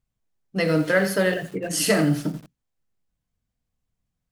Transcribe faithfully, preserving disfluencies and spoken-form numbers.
de control sobre la situación.